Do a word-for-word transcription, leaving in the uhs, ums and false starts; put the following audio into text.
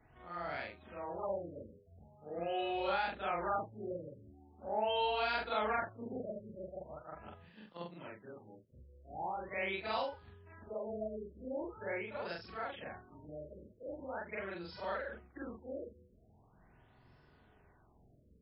Alright, so rolling. Oh, that's a rough one. Oh, that's a rough one. Oh my goodness. Oh, there you go. There you go, that's the brush out. Let's get rid of the starter.